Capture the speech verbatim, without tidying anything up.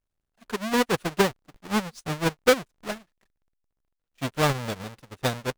I could never forget that once they were both black. She flung them into the fender